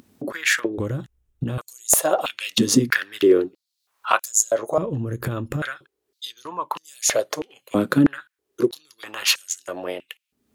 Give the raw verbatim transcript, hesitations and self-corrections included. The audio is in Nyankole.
Okweshongora naakoresa akajozi Chameleon. Akazaarwa omuri Kampala ebiro makumi ashatu okwakana rukumi rwenda nshanju na mwenda.